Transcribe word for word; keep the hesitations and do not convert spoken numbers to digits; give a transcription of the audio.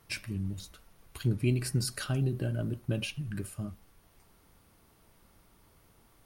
spielen musst, bring wenigstens keine deiner Mitmenschen in Gefahr.